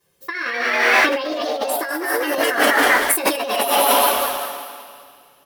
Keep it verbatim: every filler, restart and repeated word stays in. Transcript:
Fine, I'm ready to hit this song and then talk. So here it is.